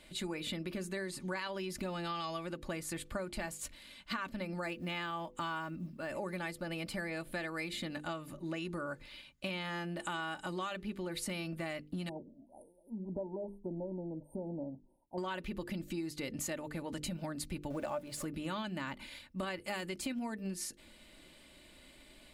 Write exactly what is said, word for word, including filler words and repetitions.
situation because there's rallies going on all over the place. There's protests happening right now, um, organized by the Ontario Federation of Labour. And uh, a lot of people are saying that, you know, the list, the naming and shaming, a lot of people confused it and said, okay, well, the Tim Hortons people would obviously be on that. But uh, the Tim Hortons